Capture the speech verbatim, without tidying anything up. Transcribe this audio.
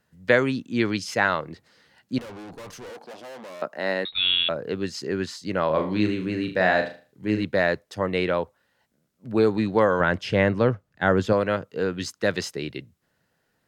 very eerie sound. You know, we were going through Oklahoma, and uh, it was it was you know a really really bad really bad tornado. Where we were around Chandler, Arizona, it was devastated.